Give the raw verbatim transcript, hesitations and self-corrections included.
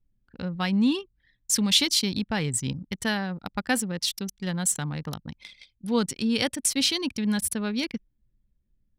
войны, сумасшедшие и поэзии. Это показывает, что для нас самое главное. Вот. И этот священник девятнадцатого века